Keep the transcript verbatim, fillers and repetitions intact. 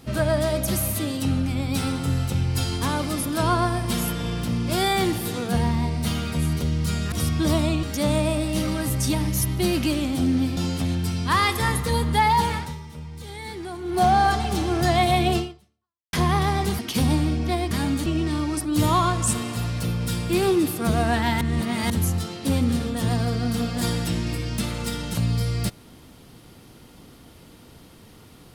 Birds were singing, I was lost in France. Display day was just beginning. I just stood there in the morning rain. Had a candle and I was lost in France, in love.